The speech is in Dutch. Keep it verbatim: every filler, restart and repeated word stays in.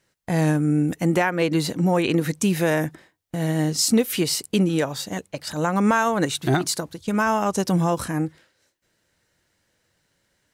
Um, en daarmee dus mooie innovatieve uh, snufjes in die jas. Hè? Extra lange mouw. En als je de fiets stapt, dat je mouwen altijd omhoog gaan.